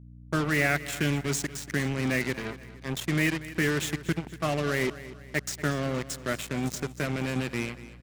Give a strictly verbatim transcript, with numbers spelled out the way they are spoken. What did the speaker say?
Her reaction was extremely negative, and she made it clear she couldn't tolerate external expressions of femininity.